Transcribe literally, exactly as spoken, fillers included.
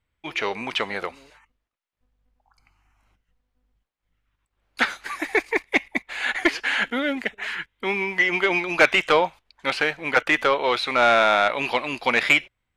Mucho, mucho miedo. Un, un- un- un gatito, no sé, un gatito o es una, un, con- un conejito.